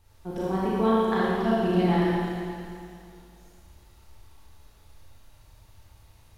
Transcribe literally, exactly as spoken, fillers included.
automatikoan aginduak direnak.